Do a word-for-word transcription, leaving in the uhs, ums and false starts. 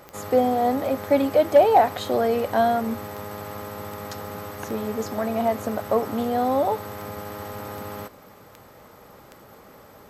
It's been a pretty good day, actually. Um, see, this morning I had some oatmeal.